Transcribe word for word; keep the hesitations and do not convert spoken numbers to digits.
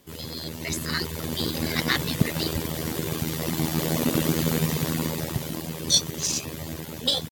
The first song will be Hanapin for Me. H. Me.